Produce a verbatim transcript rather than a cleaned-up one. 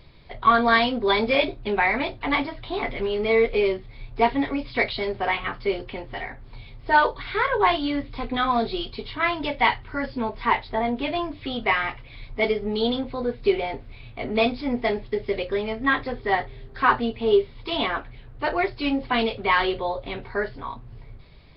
online blended environment, and I just can't. I mean, there is definite restrictions that I have to consider. So how do I use technology to try and get that personal touch, that I'm giving feedback that is meaningful to students, it mentions them specifically, and is not just a copy-paste stamp, but where students find it valuable and personal?